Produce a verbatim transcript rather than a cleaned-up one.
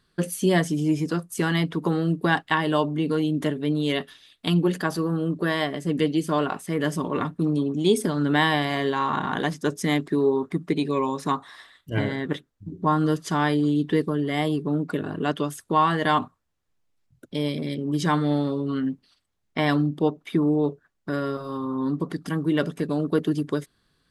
qualsiasi situazione tu comunque hai l'obbligo di intervenire e in quel caso comunque se viaggi sola sei da sola, quindi lì secondo me è la, la situazione più, più pericolosa, Eh, eh, perché quando c'hai i tuoi colleghi, comunque la, la tua squadra, eh, diciamo, mh, è un po' più, eh, un po' più tranquilla perché comunque tu ti puoi